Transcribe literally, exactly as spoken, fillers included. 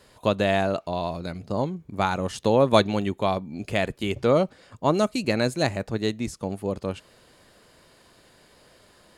akad el a, nem tudom, várostól, vagy mondjuk a kertjétől, annak igen, ez lehet, hogy egy diszkomfortos.